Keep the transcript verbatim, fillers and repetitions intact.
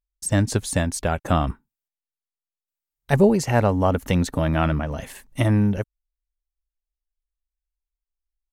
sense of sense dot com. I've always had a lot of things going on in my life, and I've